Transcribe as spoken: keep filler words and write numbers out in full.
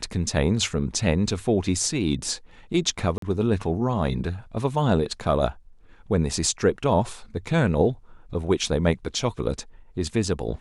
It contains from ten to forty seeds, each covered with a little rind of a violet color. When this is stripped off, the kernel, of which they make the chocolate, is visible.